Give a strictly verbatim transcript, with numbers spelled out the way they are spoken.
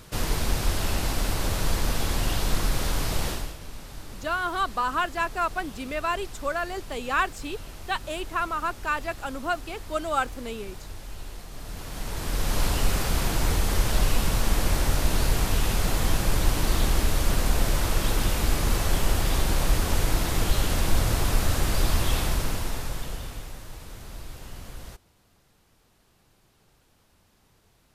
जँ अहाँ बाहर जा कऽ अपन जिम्मेवारी छोड़य लेल तैयार छी तँ एहिठाम अहाँक काजक अनुभवके कोनो अर्थ नहि अछि।